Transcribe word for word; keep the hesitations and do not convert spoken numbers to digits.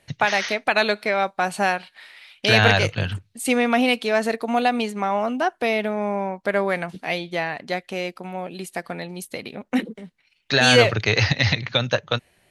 ¿Para qué? Para lo que va a pasar. Eh, Claro, porque claro. sí me imaginé que iba a ser como la misma onda, pero, pero bueno, ahí ya, ya quedé como lista con el misterio. Y Claro, de, porque conta-